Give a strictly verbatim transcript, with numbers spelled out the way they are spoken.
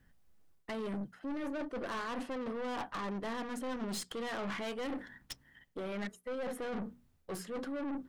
ايوه، في ناس بقى بتبقى عارفة اللي هو عندها مثلا مشكلة او حاجة يعني نفسية بسبب أسرتهم،